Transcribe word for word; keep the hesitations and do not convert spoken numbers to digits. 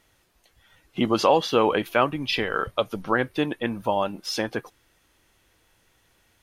He was also a founding chair of the Brampton and Vaughan Santa Claus Society.